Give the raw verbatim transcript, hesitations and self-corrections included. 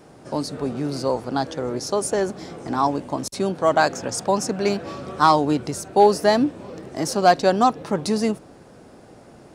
Responsible use of natural resources and how we consume products responsibly, how we dispose them, and so that you're not producing